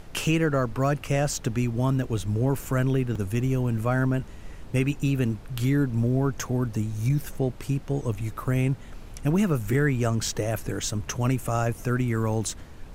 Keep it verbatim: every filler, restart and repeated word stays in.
catered our broadcast to be one that was more friendly to the video environment, maybe even geared more toward the youthful people of Ukraine. And we have a very young staff there, some twenty-five, thirty-year-olds